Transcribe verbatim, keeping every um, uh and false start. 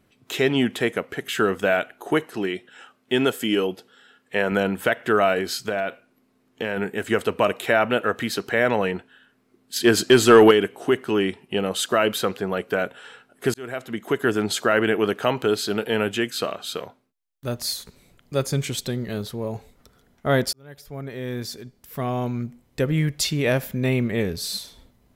can you take a picture of that quickly in the field and then vectorize that? And if you have to butt a cabinet or a piece of paneling, is is there a way to quickly, you know, scribe something like that? Because it would have to be quicker than scribing it with a compass in, in a jigsaw. So that's that's interesting as well. All right, so the next one is from W T F Name Is.